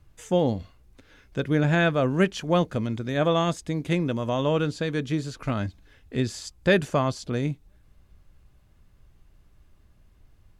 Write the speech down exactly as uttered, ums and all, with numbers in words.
Four, that we'll have a rich welcome into the everlasting kingdom of our Lord and Saviour Jesus Christ, is steadfastly